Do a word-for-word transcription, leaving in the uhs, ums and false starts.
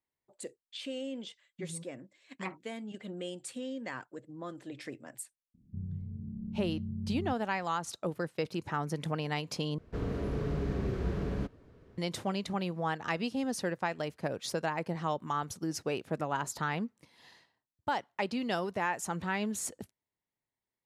to change your mm-hmm. skin. And then you can maintain that with monthly treatments. Hey, do you know that I lost over fifty pounds in twenty nineteen? And in twenty twenty-one, I became a certified life coach so that I could help moms lose weight for the last time. But I do know that sometimes